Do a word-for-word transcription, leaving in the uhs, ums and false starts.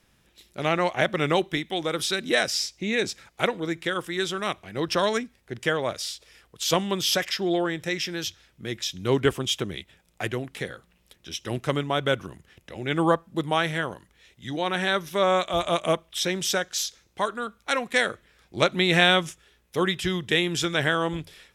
And I know I happen to know people that have said, yes, he is. I don't really care if he is or not. I know Charlie, could care less. What someone's sexual orientation is makes no difference to me. I don't care. Just don't come in my bedroom. Don't interrupt with my harem. You want to have uh, a, a, a same-sex partner? I don't care. Let me have thirty-two dames in the harem,